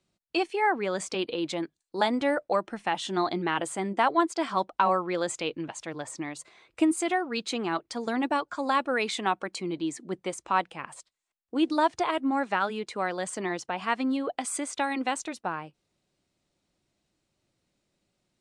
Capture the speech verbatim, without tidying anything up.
If you're a real estate agent, lender, or professional in Madison that wants to help our real estate investor listeners, consider reaching out to learn about collaboration opportunities with this podcast. We'd love to add more value to our listeners by having you assist our investors by